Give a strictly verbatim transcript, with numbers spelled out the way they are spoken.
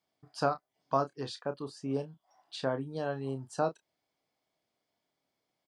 Dirutza bat eskatu zien txarinarentzat.